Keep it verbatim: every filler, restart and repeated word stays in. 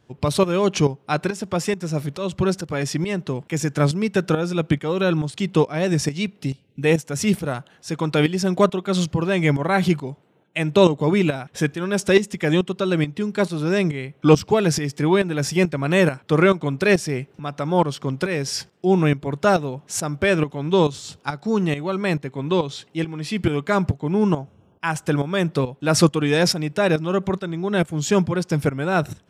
Pasó de ocho a trece pacientes afectados por este padecimiento, que se transmite a través de la picadura del mosquito Aedes aegypti. De esta cifra, se contabilizan cuatro casos por dengue hemorrágico. En todo Coahuila, se tiene una estadística de un total de veintiún casos de dengue, los cuales se distribuyen de la siguiente manera: Torreón con trece, Matamoros con tres, uno importado, San Pedro con dos, Acuña igualmente con dos y el municipio de Ocampo con uno. Hasta el momento, las autoridades sanitarias no reportan ninguna defunción por esta enfermedad.